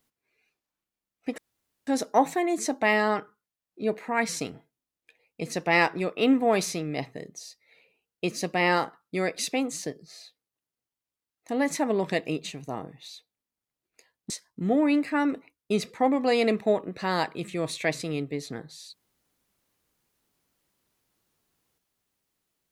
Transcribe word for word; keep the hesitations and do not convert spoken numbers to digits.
Because often it's about your pricing. It's about your invoicing methods. It's about your expenses. So let's have a look at each of those. More income is probably an important part if you're stressing in business.